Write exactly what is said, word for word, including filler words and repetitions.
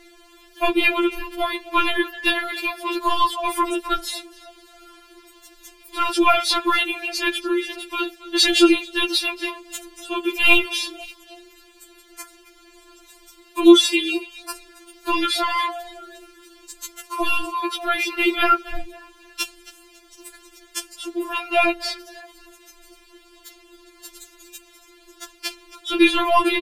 I'll be able to pinpoint whether the original phone calls were from the clips. That's why I'm separating these extra reasons, but essentially they're the same thing. Swapping names. Lucy. Commissar. Call expiration date map. Simple that. So these are all the